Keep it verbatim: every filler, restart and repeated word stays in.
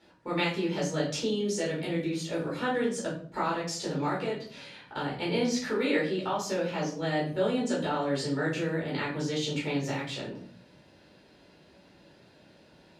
where Matthew has led teams that have introduced over hundreds of products to the market. Uh, and in his career, he also has led billions of dollars in merger and acquisition transactions.